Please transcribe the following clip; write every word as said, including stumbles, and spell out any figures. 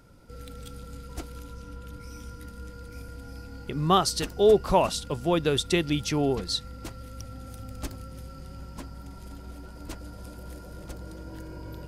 It must, at all costs, avoid those deadly jaws.